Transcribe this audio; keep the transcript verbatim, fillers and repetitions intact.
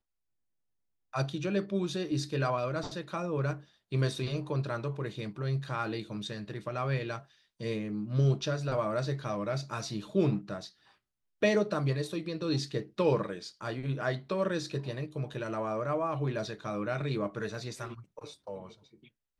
Aquí yo le puse es que lavadora secadora y me estoy encontrando, por ejemplo, en Cali, Home Center y Falabella, eh, muchas lavadoras secadoras así juntas. Pero también estoy viendo disque torres. Hay, hay torres que tienen como que la lavadora abajo y la secadora arriba, pero esas sí están muy costosas.